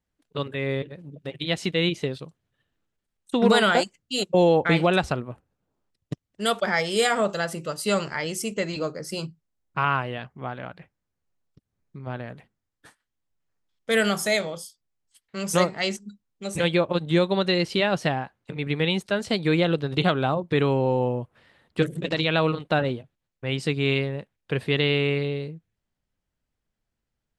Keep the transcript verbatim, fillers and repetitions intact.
donde, donde ella sí te dice eso. ¿Su Bueno, voluntad ahí sí, o ahí igual la salva? no, pues ahí es otra situación, ahí sí te digo que sí, Ah, ya, vale, vale. Vale, vale. pero no sé vos, no sé, No, ahí sí, no no, sé. yo, yo como te decía, o sea, en mi primera instancia yo ya lo tendría hablado, pero yo respetaría la voluntad de ella. Me dice que prefiere